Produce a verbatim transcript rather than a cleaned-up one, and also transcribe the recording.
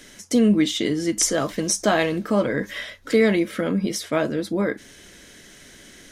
distinguishes itself in style and color clearly from his father's work.